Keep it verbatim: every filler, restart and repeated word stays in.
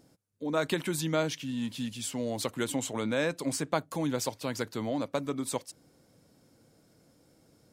On a quelques images qui, qui, qui sont en circulation sur le net. On ne sait pas quand il va sortir exactement. On n'a pas de date de sortie.